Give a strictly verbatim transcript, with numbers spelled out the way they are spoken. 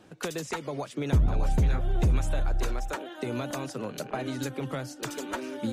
I couldn't say, but watch me now, now watch me now. Doing my step, I do my step, doing my dance, and all the baddies looking pressed.